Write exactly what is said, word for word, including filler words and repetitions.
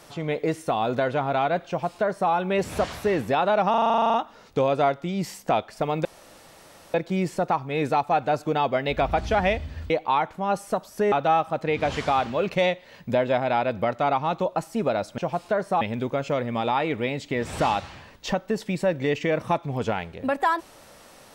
में इस साल दर्जा हरारत चौहत्तर साल में सबसे ज्यादा रहा। दो हजार तीस तक समंदर की सतह में इजाफा दस गुना बढ़ने का खदशा है। ये आठवां सबसे ज्यादा खतरे का शिकार मुल्क है। दर्जा हरारत बढ़ता रहा तो अस्सी बरस में चौहत्तर साल में हिंदुकुश और हिमालयी रेंज के साथ छत्तीस फीसद ग्लेशियर खत्म हो जाएंगे।